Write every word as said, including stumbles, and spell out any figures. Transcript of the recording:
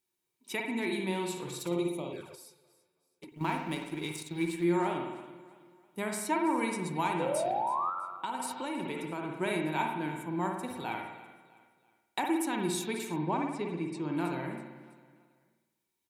checking their emails or sorting photos. It might make you itch to reach for your own. There are several reasons why not to. I'll explain a bit about the brain that I've learned from Mark Tichelaar. Every time you switch from one activity to another,